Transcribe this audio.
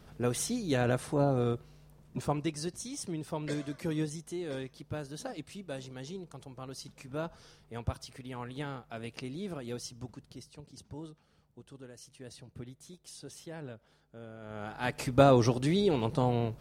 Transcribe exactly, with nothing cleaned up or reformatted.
Là aussi, il y a à la fois euh, une forme d'exotisme, une forme de, de curiosité euh, qui passe de ça. Et puis, bah, j'imagine, quand on parle aussi de Cuba, et en particulier en lien avec les livres, il y a aussi beaucoup de questions qui se posent autour de la situation politique, sociale euh, à Cuba aujourd'hui. On entend